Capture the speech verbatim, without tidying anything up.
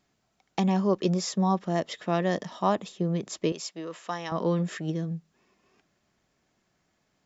and I hope in this small perhaps crowded hot humid space we will find our own freedom